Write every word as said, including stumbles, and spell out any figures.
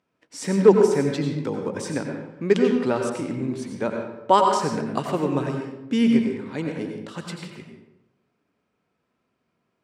ꯁꯦꯝꯗꯣꯛ ꯁꯦꯝꯖꯤꯟ ꯇꯧꯕ ꯑꯁꯤꯅ ꯃꯤꯗꯜ ꯀ꯭ꯂꯥꯁꯀꯤ ꯏꯃꯨꯡꯁꯤꯡꯗ ꯄꯥꯛ ꯁꯟꯅ ꯑꯐꯕ ꯃꯍꯩ ꯄꯤꯒꯅꯤ ꯍꯥꯏꯅ ꯑꯩ ꯊꯥꯖꯈꯤꯗꯦ꯫